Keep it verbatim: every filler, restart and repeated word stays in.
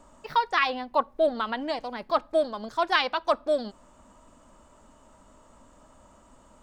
ไม่เข้าใจไงกดปุ่มอะมันเหนื่อยตรงไหนกดปุ่มอะมึงเข้าใจปะกดปุ่ม